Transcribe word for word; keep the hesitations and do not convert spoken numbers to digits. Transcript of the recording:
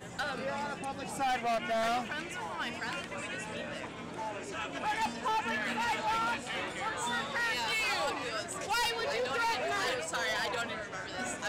Um, We're on a public sidewalk now. Are you friends with my friends? Can we just meet there? On a public sidewalk? Yeah, why would you threaten us? I'm sorry, I don't even remember this. I